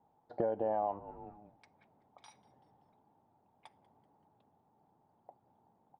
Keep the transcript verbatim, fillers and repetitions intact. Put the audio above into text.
go down.